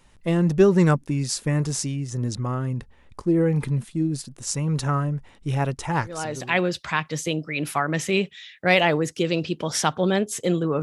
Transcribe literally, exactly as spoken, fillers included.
And building up these fantasies in his mind, clear and confused at the same time, he had attacks. I realized I was practicing green pharmacy, right? I was giving people supplements in lieu of